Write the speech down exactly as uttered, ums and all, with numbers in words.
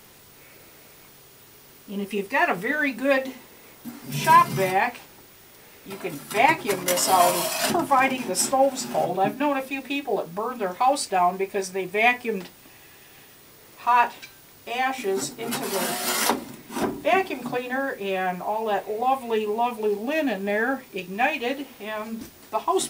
And if you've got a very good shop vac, you can vacuum this out, providing the stove's cold. I've known a few people that burned their house down because they vacuumed hot ashes into the vacuum cleaner, and all that lovely, lovely linen there ignited, and the house